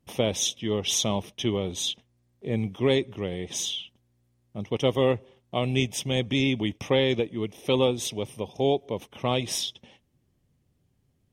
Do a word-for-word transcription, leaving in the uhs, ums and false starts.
manifest yourself to us in great grace. And whatever our needs may be, we pray that you would fill us with the hope of Christ,